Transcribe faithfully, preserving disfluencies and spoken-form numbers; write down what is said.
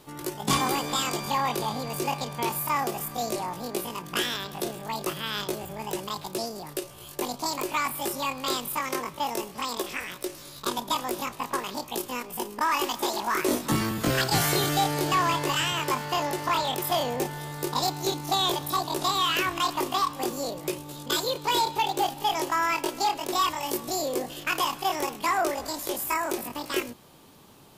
They never went down to Georgia. He was looking for a soul to steal. He was in a bind, but he was way behind. He was willing to make a deal. When he came across this young man sawing on a fiddle and playing it hot, and the devil jumped up on a hickory stump and said, boy, let me tell you what. I guess you didn't know it, but I'm a fiddle player too. And if you care to take a dare, I'll make a bet with you. Now you play pretty good fiddle, boy, but give the devil his due. I bet a fiddle of gold against your soul, 'cause I think I'm